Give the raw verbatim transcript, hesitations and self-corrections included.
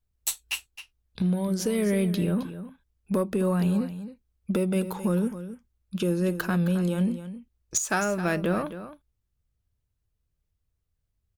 Mowzey Radio, Bobi Wine, Bebe Cool, Jose Chameleone, Salvador